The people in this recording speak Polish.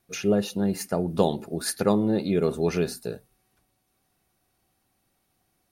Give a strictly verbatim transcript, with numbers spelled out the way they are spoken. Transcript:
"Przyleśnej stał dąb ustronny i rozłożysty."